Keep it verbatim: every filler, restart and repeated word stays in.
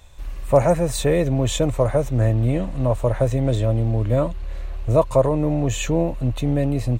Ferḥat At Saïd Musa n Ferḥat Mehenni neɣ Ferḥat Imaziɣen Imula d aqerru n umussu n timanit n